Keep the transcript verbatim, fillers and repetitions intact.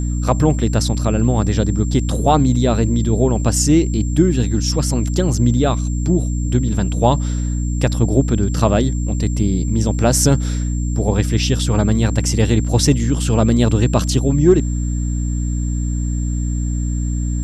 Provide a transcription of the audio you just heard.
Rappelons que l'État central allemand a déjà débloqué trois milliards et demi d'euros l'an passé et deux virgule soixante-quinze milliards pour deux mille vingt-trois. Quatre groupes de travail ont été mis en place pour réfléchir sur la manière d'accélérer les procédures, sur la manière de répartir au mieux les